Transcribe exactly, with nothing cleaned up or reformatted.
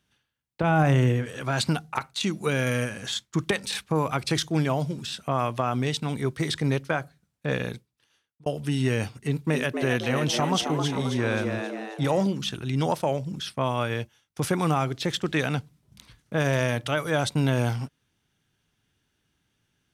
der øh, var jeg sådan en aktiv øh, student på Arkitektskolen i Aarhus, og var med i sådan nogle europæiske netværk, øh, hvor vi øh, endte med at øh, lave en sommerskole i, øh, i Aarhus, eller lige nord for Aarhus, for, øh, for fem hundrede arkitektstuderende. Øh, drev jeg sådan... Øh,